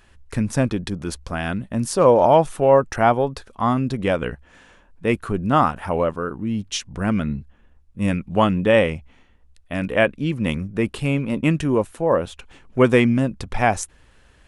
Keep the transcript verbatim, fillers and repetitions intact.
consented to this plan, and so all four traveled on together. They could not, however, reach Bremen in one day, and at evening they came in into a forest where they meant to pass.